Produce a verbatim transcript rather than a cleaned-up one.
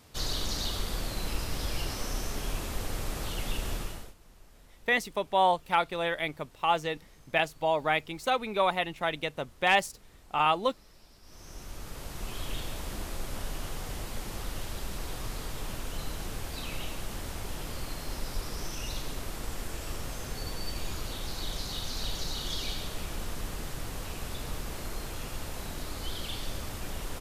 Fantasy football calculator and composite best ball ranking, so we can go ahead and try to get the best uh, look.